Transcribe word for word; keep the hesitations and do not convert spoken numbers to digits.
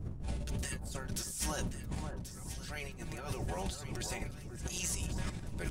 But then it started to slip. Training in the other worlds, we were saying easy, but